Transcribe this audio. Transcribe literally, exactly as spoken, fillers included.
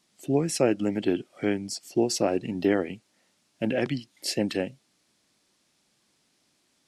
Floorside Limited owns Floorside in Derry and Abbey Centre.